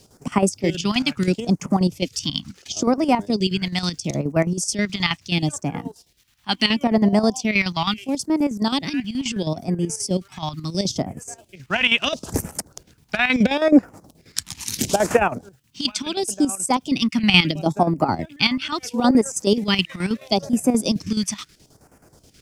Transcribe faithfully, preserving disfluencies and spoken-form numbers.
Heisker joined the group in twenty fifteen, shortly after leaving the military, where he served in Afghanistan. A background in the military or law enforcement is not unusual in these so-called militias. Ready, up, bang, bang, back down. He told us he's second in command of the Home Guard and helps run the statewide group that he says includes